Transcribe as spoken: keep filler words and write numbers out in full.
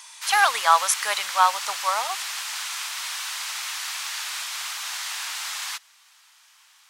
Surely all was good and well with the world.